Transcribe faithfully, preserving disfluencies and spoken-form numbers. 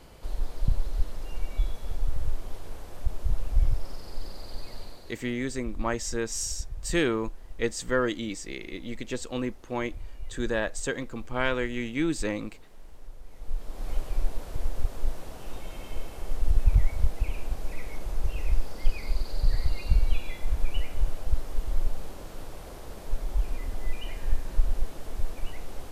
If you're using MySys two, it's very easy. You could just only point to that certain compiler you're using